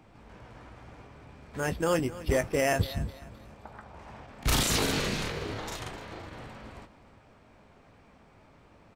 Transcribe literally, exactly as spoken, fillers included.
Nice knowing you, jackass.